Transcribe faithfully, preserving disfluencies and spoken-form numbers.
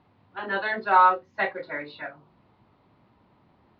Another dog secretary show.